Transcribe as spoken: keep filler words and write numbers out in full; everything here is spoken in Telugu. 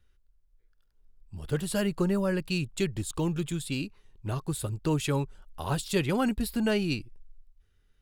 మొదటిసారి కొనేవాళ్ళకి ఇచ్చే డిస్కౌంట్లు చూసి నాకు సంతోషం, ఆశ్చర్యం అనిపిస్తున్నాయి.